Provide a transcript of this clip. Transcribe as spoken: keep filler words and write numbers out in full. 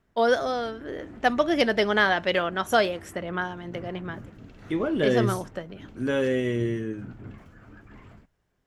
O, o- tampoco es que no tengo nada, pero no soy extremadamente carismática. Igual la Eso de, me gustaría. la de